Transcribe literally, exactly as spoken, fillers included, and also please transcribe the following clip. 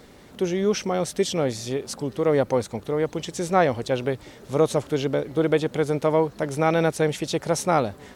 którzy już mają styczność z, z kulturą japońską, którą Japończycy znają, chociażby Wrocław, który, który będzie prezentował tak znane na całym świecie krasnale.